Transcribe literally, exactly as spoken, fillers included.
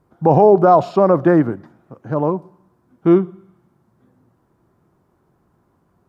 Behold, thou son of David. Hello? Who?